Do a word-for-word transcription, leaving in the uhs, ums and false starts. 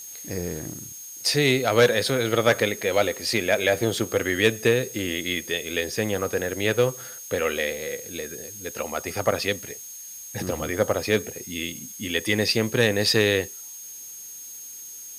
Eh, Sí, a ver, eso es verdad que, le- que vale, que sí, le, ha- le hace un superviviente y, y te- y le enseña a no tener miedo, pero le, le- le traumatiza para siempre. Le ujú, traumatiza para siempre. Y, y le tiene siempre en ese,